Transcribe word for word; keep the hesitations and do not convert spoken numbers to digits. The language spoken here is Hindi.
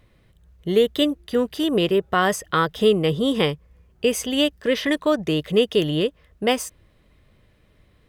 लेकिन क्योंकि मेरे पास आँखें नहीं हैं, इसलिए कृष्ण को देखने के लिए मैं